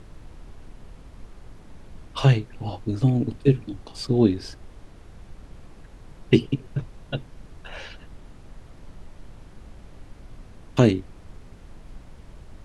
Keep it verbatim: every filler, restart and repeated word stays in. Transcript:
はい。あ、うどん打てるのか、すごいです。はい。